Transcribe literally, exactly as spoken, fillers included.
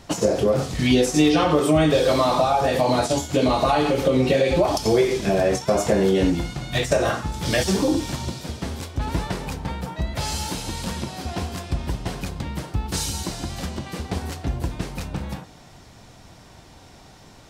C'est à toi. Puis, euh, si les gens ont besoin de commentaires, d'informations supplémentaires, ils peuvent communiquer avec toi? Oui, euh, Espace Canadien. Excellent. Merci beaucoup.